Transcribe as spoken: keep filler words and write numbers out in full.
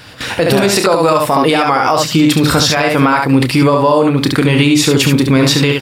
En toen ja. wist ik ook wel van, ja, maar als ik hier iets moet gaan schrijven en maken, moet ik hier wel wonen, moet ik kunnen researchen, moet ik mensen leren